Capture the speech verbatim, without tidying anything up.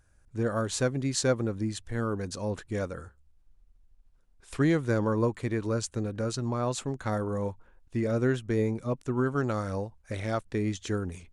There are seventy-seven of these pyramids altogether. Three of them are located less than a dozen miles from Cairo, the others being up the River Nile, a half-day's journey.